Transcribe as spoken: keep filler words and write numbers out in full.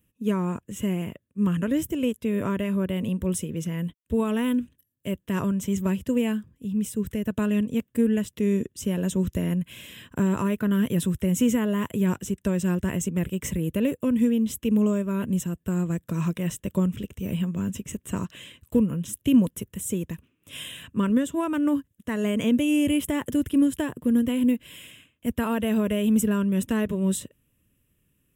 Ja se mahdollisesti liittyy A D H D:n impulsiiviseen puoleen, että on siis vaihtuvia ihmissuhteita paljon ja kyllästyy siellä suhteen ää, aikana ja suhteen sisällä. Ja sitten toisaalta esimerkiksi riitely on hyvin stimuloivaa, niin saattaa vaikka hakea sitten konfliktia ihan vaan siksi, että saa kunnon stimut sitten siitä. Mä oon myös huomannut tälleen empiiristä tutkimusta, kun on tehnyt, että A D H D-ihmisillä on myös taipumus